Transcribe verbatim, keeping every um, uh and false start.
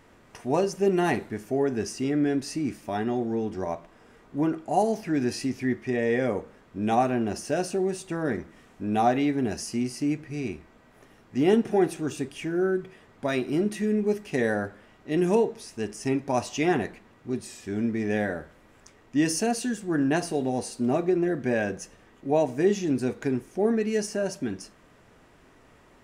'Twas the night before the C M M C final rule drop, when all through the C three P A O, not an assessor was stirring, not even a C C P. The endpoints were secured by Intune with care in hopes that Saint Bostjanic would soon be there. The assessors were nestled all snug in their beds, while visions of conformity assessments